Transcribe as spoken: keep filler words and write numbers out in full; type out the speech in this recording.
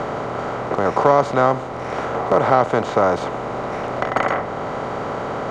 Going across now, about half inch size.